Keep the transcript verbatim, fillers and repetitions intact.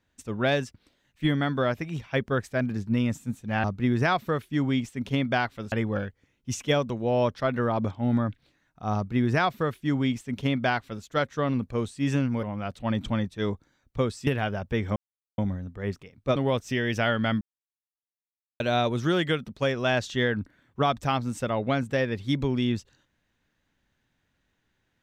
It's the Reds. If you remember, I think he hyperextended his knee in Cincinnati, uh, but he was out for a few weeks, then came back for the Cincinnati where he scaled the wall, tried to rob a homer. Uh, but he was out for a few weeks, then came back for the stretch run in the postseason. On that twenty twenty-two postseason, he did have that big homer in the Braves game. But in the World Series, I remember, but, uh, was really good at the plate last year. And Rob Thompson said on Wednesday that he believes